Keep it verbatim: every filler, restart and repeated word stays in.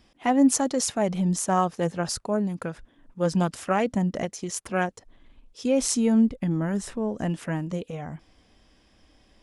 Having satisfied himself that Raskolnikov was not frightened at his threat, he assumed a mirthful and friendly air.